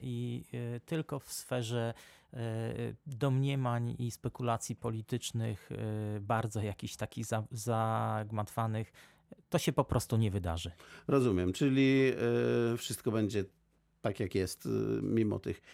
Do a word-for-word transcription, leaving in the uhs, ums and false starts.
i tylko w sferze domniemań i spekulacji politycznych, bardzo jakichś takich zagmatwanych, to się po prostu nie wydarzy. Rozumiem, czyli wszystko będzie tak jak jest, mimo tych